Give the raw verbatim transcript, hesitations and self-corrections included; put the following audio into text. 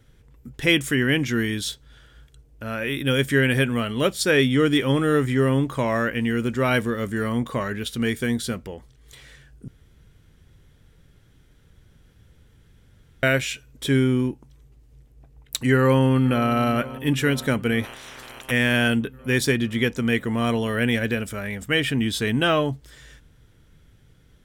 paid for your injuries, uh, you know, if you're in a hit and run. Let's say you're the owner of your own car and you're the driver of your own car, just to make things simple. Crash to your own uh, insurance company, and they say, did you get the make or model or any identifying information? You say no.